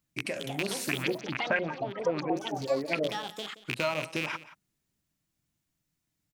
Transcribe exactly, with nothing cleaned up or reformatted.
الك بُص البت بتعرف تلحق. بتعرف تلحق.